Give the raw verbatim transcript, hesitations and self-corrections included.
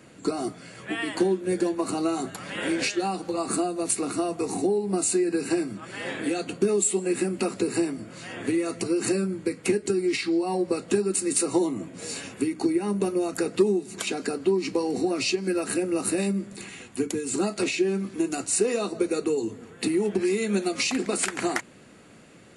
ומכל נגע ומחלה, וישלח ברכה והצלחה בכל מעשה ידיכם, וידבר שונאיכם תחתיכם, ויעטרכם בכתר ישועה ובתרץ ניצחון, ויקוים בנו הכתוב, כשהקדוש ברוך הוא השם ילחם לכם, ובעזרת השם ננצח בגדול. תהיו בריאים ונמשיך בשמחה.